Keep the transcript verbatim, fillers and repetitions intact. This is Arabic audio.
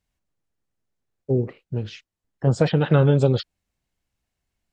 قول ماشي. ما تنساش ان احنا هننزل نشوف.